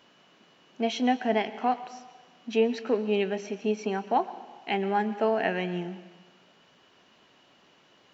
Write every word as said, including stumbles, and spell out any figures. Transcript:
National Cadet Corps, James Cook University Singapore and Wan Tho Avenue